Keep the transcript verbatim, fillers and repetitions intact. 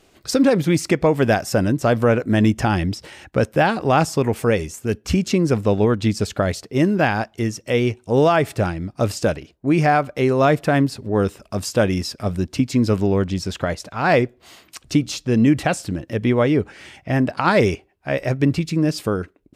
Sometimes we skip over that sentence. I've read it many times, but that last little phrase, the teachings of the Lord Jesus Christ, in that is a lifetime of study. We have a lifetime's worth of studies of the teachings of the Lord Jesus Christ. I teach the New Testament at B Y U, and I, I have been teaching this for